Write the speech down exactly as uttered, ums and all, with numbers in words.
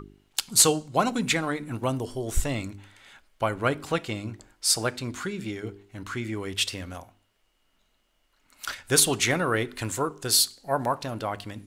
So why don't we generate and run the whole thing by right-clicking, selecting Preview, and Preview H T M L. This will generate, convert this R Markdown document